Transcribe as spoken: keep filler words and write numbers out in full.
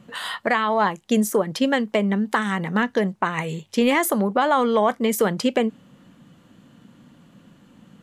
เราอ่ะกินส่วนที่มันเป็นน้ำตาลน่ะมากเกินไปทีนี้ถ้าสมมุติว่าเราลดในส่วนที่เป็น